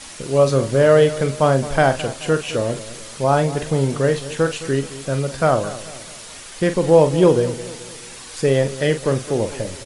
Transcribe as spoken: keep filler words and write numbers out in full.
It was a very confined patch of churchyard lying between Great Church Street and the tower, capable of yielding, say, an apronful of hay.